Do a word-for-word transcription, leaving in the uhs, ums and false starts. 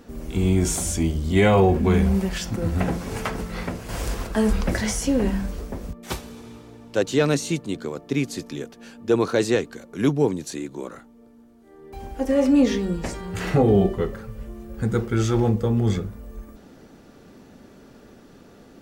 И съел бы. Да что ты. А красивая. Татьяна Ситникова, тридцать лет, домохозяйка, любовница Егора. А ты возьми и женись. О, как. Это при живом тому же.